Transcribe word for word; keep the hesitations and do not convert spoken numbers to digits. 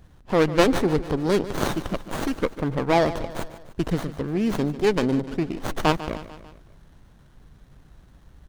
Her adventure with the lynx she kept secret from her relatives because of the reason given in the previous chapter.